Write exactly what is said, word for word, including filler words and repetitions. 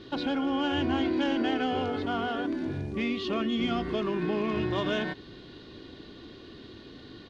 Ser buena y generosa y soñó con un mundo de